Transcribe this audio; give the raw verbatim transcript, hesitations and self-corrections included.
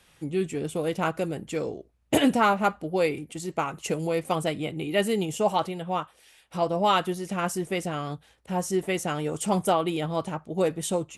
你就觉得说，哎，他根本就他他不会就是把权威放在眼里，但是你说好听的话，好的话就是他是非常他是非常有创造力，然后他不会被受